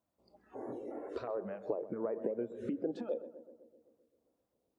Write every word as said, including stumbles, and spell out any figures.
Pilot Man Flight. And the Wright brothers beat them to it.